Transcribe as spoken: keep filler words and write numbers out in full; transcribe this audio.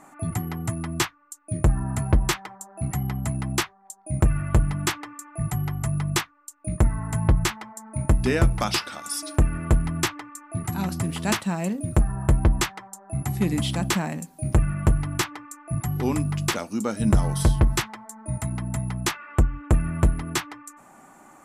Der Baschcast. Aus dem Stadtteil für den Stadtteil. Und darüber hinaus.